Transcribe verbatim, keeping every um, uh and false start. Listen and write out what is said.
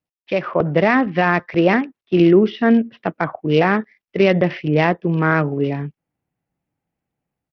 και χοντρά δάκρυα κυλούσαν στα παχουλά τριανταφυλλιά του μάγουλα.